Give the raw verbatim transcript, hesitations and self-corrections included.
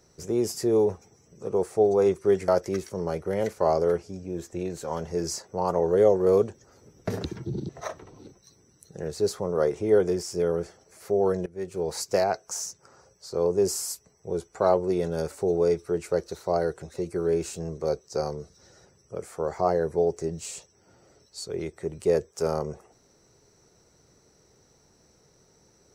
These two little full wave bridge, got these from my grandfather. He used these on his model railroad. There's this one right here. These are four individual stacks. So this was probably in a full wave bridge rectifier configuration, but um, but for a higher voltage, so you could get um,